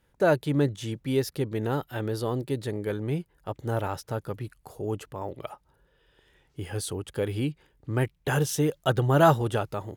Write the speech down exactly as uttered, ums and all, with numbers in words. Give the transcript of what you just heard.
ताकि मैं G P S के बिना अमेज़न के जंगल में अपना रास्ता कभी खोज पाऊँगा। यह सोच कर ही मैं डर से अधमरा हो जाता हूँ।